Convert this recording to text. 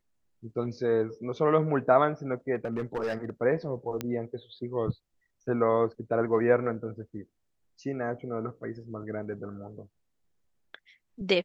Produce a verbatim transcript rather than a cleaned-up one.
Entonces, no solo los multaban, sino que también podían ir presos o podían que sus hijos se los quitara el gobierno. Entonces, sí, China es uno de los países más grandes del mundo.